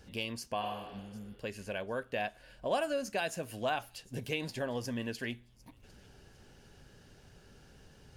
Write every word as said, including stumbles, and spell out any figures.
GameSpot, and places that I worked at, a lot of those guys have left the games journalism industry